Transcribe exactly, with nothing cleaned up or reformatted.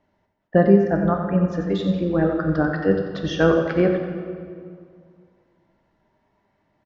Studies have not been sufficiently well conducted to show a clear